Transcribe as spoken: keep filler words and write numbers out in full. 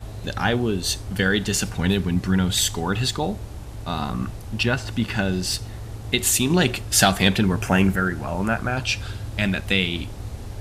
I was very disappointed when Bruno scored his goal, um, just because it seemed like Southampton were playing very well in that match, and that they